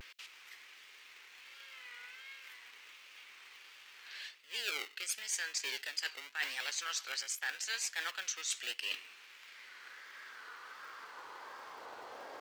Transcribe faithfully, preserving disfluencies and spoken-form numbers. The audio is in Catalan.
Diu que és més senzill que ens acompanyi a les nostres estances que no que ens ho expliqui.